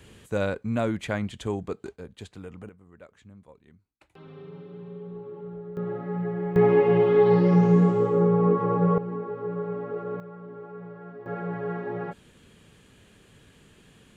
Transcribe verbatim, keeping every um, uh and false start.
the no change at all, but the, uh, just a little bit of a reduction in volume.